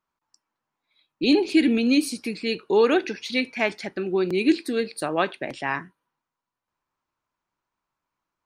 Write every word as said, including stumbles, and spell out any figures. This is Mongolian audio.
Энэ хэр миний сэтгэлийг өөрөө ч учрыг тайлж чадамгүй нэг л зүйл зовоож байлаа.